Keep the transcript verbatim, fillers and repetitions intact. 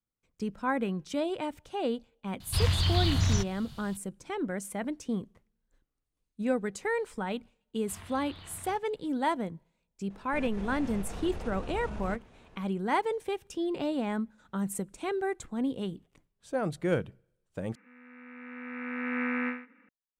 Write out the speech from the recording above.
departing J F K at six forty p m on September seventeenth. Your return flight is Flight seven eleven, departing London's Heathrow Airport at eleven fifteen a m on September twenty-eighth. Sounds good. Thanks.